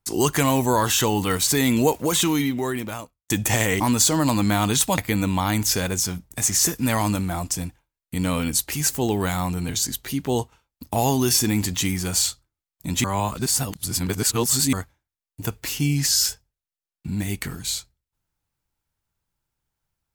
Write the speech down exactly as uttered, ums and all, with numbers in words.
looking over our shoulder, seeing what, what should we be worrying about today. On the Sermon on the Mount, I just want to get in the mindset as, a, as he's sitting there on the mountain, you know, and it's peaceful around, and there's these people all listening to Jesus. And Jesus, this helps us, this helps us here. The peacemakers.